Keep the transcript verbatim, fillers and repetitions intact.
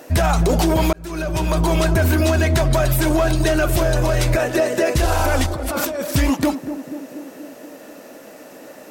Ukuwa madula bumagoma tafi mwone kapatsi wande na fwe wa ikadedeka.